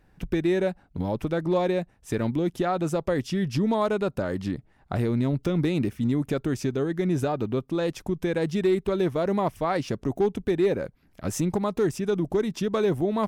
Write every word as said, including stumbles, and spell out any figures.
do Pereira, no Alto da Glória, serão bloqueadas a partir de uma hora da tarde. A reunião também definiu que a torcida organizada do Atlético terá direito a levar uma faixa para o Couto Pereira, assim como a torcida do Coritiba levou uma